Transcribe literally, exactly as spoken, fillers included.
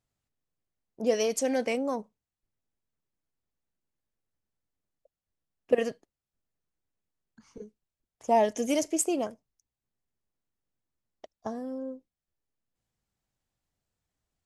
Yo de hecho no tengo. Pero tú- claro, ¿tú tienes piscina? Ah,